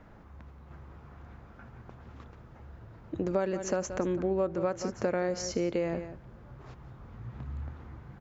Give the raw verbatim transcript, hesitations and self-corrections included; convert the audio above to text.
два лица стамбула двадцать вторая серия